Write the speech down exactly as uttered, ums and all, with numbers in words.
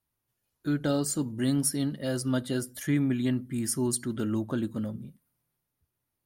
It also brings in as much as three million pesos to the local economy.